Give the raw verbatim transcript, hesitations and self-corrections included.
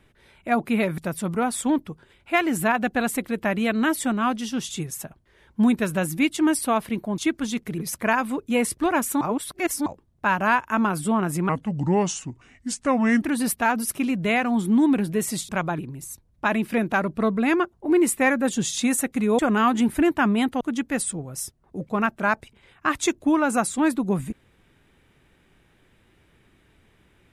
É o que revela sobre o assunto, realizada pela Secretaria Nacional de Justiça. Muitas das vítimas sofrem com tipos de crime escravo e a exploração sexual. Pará, Amazonas e Mato Grosso estão entre os estados que lideram os números desses trabalhimes. Para enfrentar o problema, o Ministério da Justiça criou o Nacional de Enfrentamento ao Tráfico de Pessoas. O CONATRAP articula as ações do governo